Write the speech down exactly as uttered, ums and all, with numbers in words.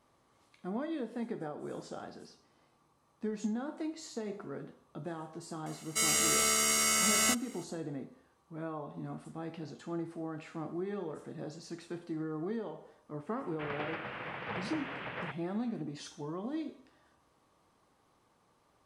I want you to think about wheel sizes. There's nothing sacred about the size of the front wheel. I have some people say to me, well, you know, if a bike has a twenty-four inch front wheel, or if it has a six fifty rear wheel, or front wheel rather, isn't the handling going to be squirrely?